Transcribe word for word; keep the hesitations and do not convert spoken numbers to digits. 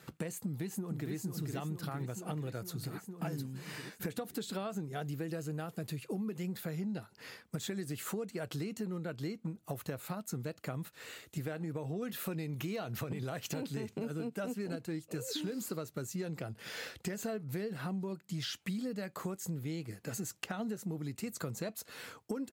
bestem Wissen und Gewissen zusammentragen, was andere dazu sagen. Also, verstopfte Straßen, ja, die will der Senat natürlich unbedingt verhindern. Man stelle sich vor, die Athletinnen und Athleten auf der Fahrt zum Wettkampf, die werden überholt von den Gehern, von den Leichtathleten. Also das wäre natürlich das Schlimmste, was passieren kann. Deshalb will Hamburg die Spiele der kurzen Wege. Das ist Kern des Mobilitätskonzepts und